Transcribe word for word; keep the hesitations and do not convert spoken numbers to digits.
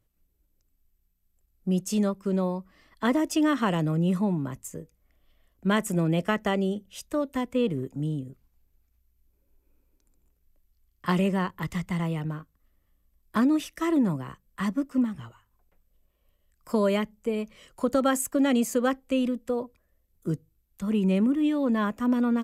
道のくの足立ヶ原の二本松、松の根方に人立てるみゆ。あれがあたたら山、あの光るのが阿武隈川。こうやって言葉少なに座っていると、うっとり眠るような頭の中